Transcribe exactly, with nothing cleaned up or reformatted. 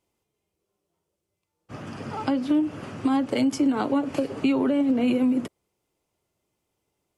अजून मला त्यांची नावं आता एवढे नाही आहे मी